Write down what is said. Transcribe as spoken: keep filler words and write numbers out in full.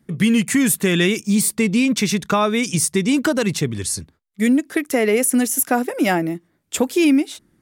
bin iki yüz T L'ye istediğin çeşit kahveyi istediğin kadar içebilirsin. Günlük kırk T L'ye sınırsız kahve mi yani? Çok iyiymiş.